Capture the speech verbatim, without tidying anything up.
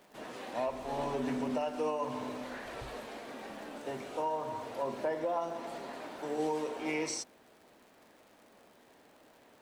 Apo Diputado Hector Ortega, who is